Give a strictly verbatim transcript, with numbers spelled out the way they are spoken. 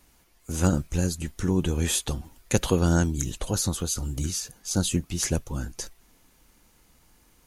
vingt place du Plot de Rustan, quatre-vingt-un mille trois cent soixante-dix Saint-Sulpice-la-Pointe